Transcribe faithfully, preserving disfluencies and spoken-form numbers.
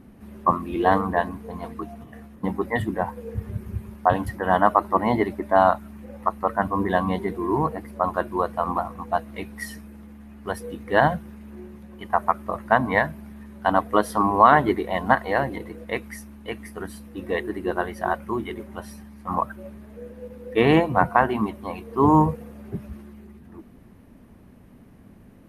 pembilang dan penyebutnya. Penyebutnya sudah paling sederhana faktornya, jadi kita faktorkan pembilangnya aja dulu. X pangkat dua tambah empat X plus tiga, kita faktorkan ya, karena plus semua jadi enak ya, jadi X, X terus tiga itu tiga kali satu, jadi plus semua. Oke, maka limitnya itu